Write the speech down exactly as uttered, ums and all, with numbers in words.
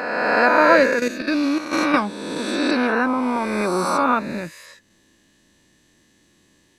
L'amendement numéro cent vingt-neuf.